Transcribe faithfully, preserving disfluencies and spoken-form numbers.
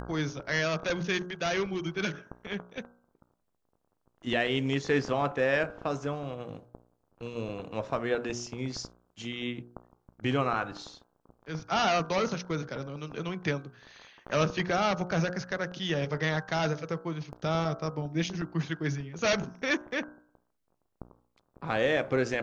coisa. Aí ela até você me dá e eu mudo, entendeu? E aí nisso eles vão até fazer um, um, uma família The Sims de bilionários. Ah, ela adora essas coisas, cara. Eu não, eu não entendo. Ela fica, ah, vou casar com esse cara aqui, aí vai ganhar casa, vai outra coisa. Eu fico, tá, tá bom, deixa eu construir coisinha, sabe? Ah, é? Por exemplo.